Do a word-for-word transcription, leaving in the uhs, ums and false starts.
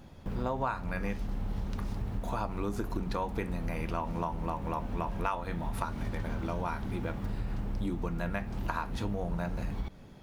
ระหว่างนั้นเนี่ยความรู้สึกคุณโจ๊กเป็นยังไงลองลองลองลองลองเล่าให้หมอฟังหน่อยได้ไหมครับระหว่างที่แบบอยู่บนนั้นนะสามชั่วโมงนั้นนะ